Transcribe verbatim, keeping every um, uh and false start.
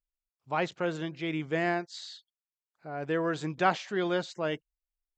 Vice President J D Vance. Uh, there was industrialists like